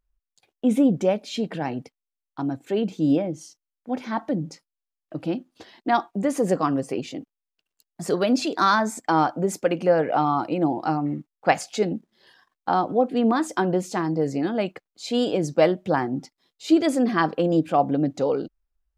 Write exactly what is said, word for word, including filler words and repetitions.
Is he dead? She cried. I'm afraid he is. What happened? Okay. Now, this is a conversation. So when she asks uh, this particular, uh, you know, um, question, uh, what we must understand is, you know, like she is well planned. She doesn't have any problem at all.